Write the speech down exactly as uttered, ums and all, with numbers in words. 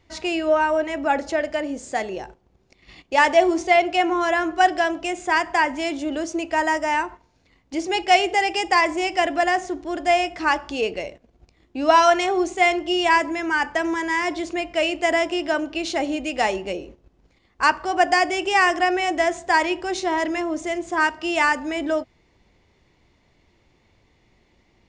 के युवाओं ने बढ़ चढ़कर हिस्सा लिया। याद हुसैन के मुहर्रम पर गम के साथ ताज़िए जुलूस निकाला गया, जिसमें कई तरह के ताज़िए करबला सुपुर्द-ए खाक किए गए। युवाओं ने हुसैन की याद में मातम मनाया, जिसमें कई तरह की गम की शहीदी गाई गई। आपको बता दें कि आगरा में दस तारीख को शहर में हुसैन साहब की याद में लोग